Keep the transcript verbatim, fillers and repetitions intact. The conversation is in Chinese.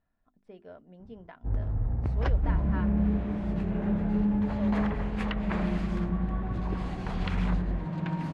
这个民进党的所有大咖。